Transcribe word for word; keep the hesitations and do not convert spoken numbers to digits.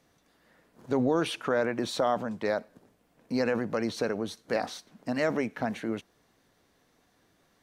The worst credit is sovereign debt, yet everybody said it was best, and every country was